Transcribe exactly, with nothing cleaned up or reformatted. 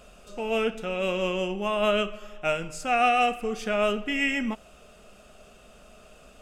Short a while, and Sappho shall be mine.